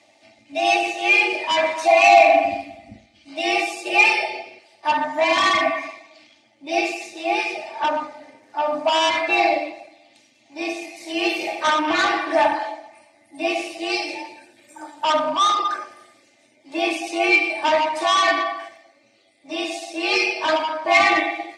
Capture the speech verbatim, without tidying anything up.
This is a chair. This is a bag. This is a, a bottle. This is a mug. This is a book. This is a chalk. This is a pen.